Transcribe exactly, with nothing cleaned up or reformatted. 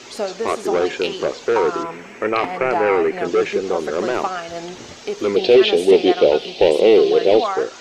So this population and prosperity um, are not and, primarily uh, you know, conditioned on their amount. Limitation will be felt far earlier elsewhere.